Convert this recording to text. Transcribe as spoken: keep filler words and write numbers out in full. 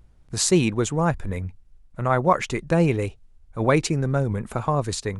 The seed was ripening, and I watched it daily, awaiting the moment for harvesting.